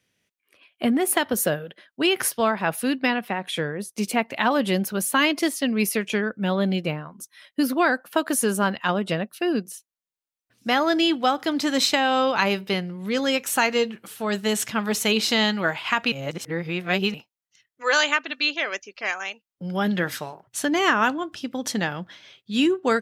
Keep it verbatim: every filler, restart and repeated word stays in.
In this episode, we explore how food manufacturers detect allergens with scientist and researcher Melanie Downs, whose work focuses on allergenic foods. Melanie, welcome to the show. I have been really excited for this conversation. We're happy to be here. Really happy to be here with you, Caroline. Wonderful. So now I want people to know you work